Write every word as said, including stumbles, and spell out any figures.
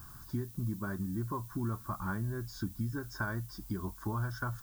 hielten die beiden Liverpooler Vereine zu dieser Zeit ihre Vorherrschaft